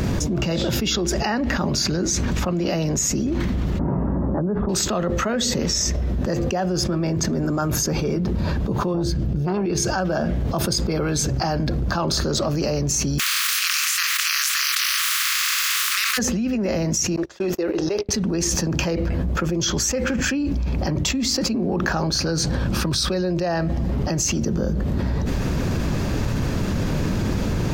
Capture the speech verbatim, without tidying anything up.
Cape officials and councillors from the A N C. And this will start a process that gathers momentum in the months ahead, because various other office bearers and councillors of the A N C leaving the A N C include their elected Western Cape Provincial Secretary and two sitting ward councillors from Swellendam and Cederberg.